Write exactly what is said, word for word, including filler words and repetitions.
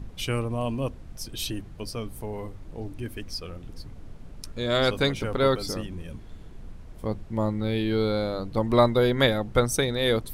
köra en annat chip och sen få Ogge fixa den liksom. Ja, jag tänkte på det också. För att man är ju, de blandar ju mer bensin i E O två